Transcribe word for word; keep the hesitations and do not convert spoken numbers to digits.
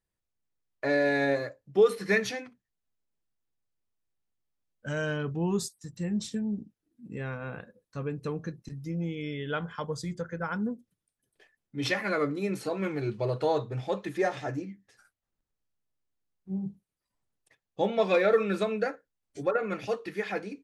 بوست تنشن. بوست تنشن يعني، طب انت ممكن تديني لمحة بسيطة كده عنه؟ مش احنا لما بنيجي نصمم البلاطات بنحط فيها حديد؟ هم غيروا النظام ده، وبدل ما نحط فيه حديد